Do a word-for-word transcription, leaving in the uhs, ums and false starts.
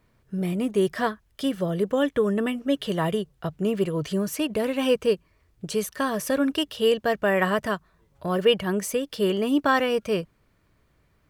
मैंने देखा कि वॉलीबॉल टूर्नामेंट में खिलाड़ी अपने विरोधियों से डर रहे थे जिसका असर उनके खेल पर पड़ रहा था और वे ढंग से खेल नहीं पा रहे थे।